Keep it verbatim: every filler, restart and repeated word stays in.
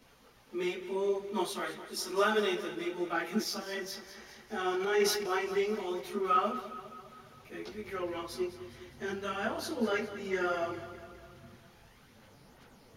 maple, no sorry, it's laminated maple back and sides. Uh, nice binding all throughout. Okay, good girl, Roxy. And uh, I also like the uh,